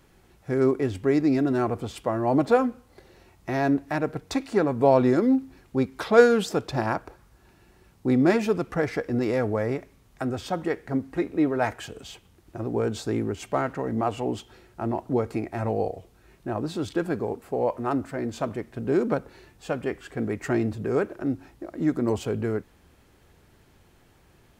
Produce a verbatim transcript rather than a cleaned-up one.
who is breathing in and out of a spirometer, and at a particular volume we close the tap, we measure the pressure in the airway, and the subject completely relaxes. In other words, the respiratory muscles are not working at all. Now, this is difficult for an untrained subject to do, but subjects can be trained to do it, and you can also do it.